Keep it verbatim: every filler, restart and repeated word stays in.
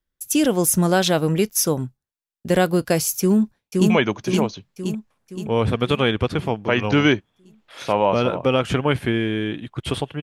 Стировал с моложавым лицом. Дорогой костюм. Moi, il doit coûter cher aussi. Oh, ça m'étonnerait, il est pas très fort. Bah, il devait. Ça va. Bah, ça là, va. Bah, là actuellement, il fait, il coûte soixante mille.